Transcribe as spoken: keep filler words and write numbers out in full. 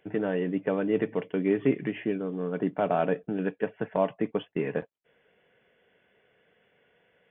Centinaia di cavalieri portoghesi riuscirono a riparare nelle piazzeforti costiere.